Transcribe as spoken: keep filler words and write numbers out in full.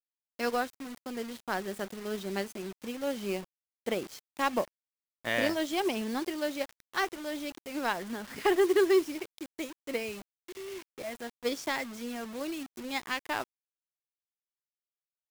Eu gosto muito quando eles fazem essa trilogia, mas assim, trilogia, três, acabou. É. Trilogia mesmo, não trilogia, ah, trilogia que tem vários, não, eu quero trilogia que tem três. E essa fechadinha, bonitinha, acabou.